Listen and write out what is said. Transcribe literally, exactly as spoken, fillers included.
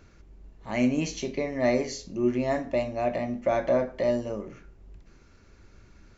Hainanese Chicken Rice, Durian Pengat and Prata Telur